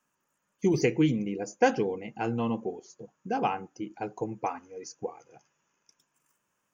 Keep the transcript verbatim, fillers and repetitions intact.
Chiuse quindi la stagione al nono posto, davanti al compagno di squadra.